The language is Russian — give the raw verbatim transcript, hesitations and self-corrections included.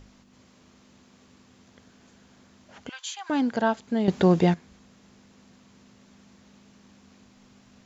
включи майнкрафт на ютубе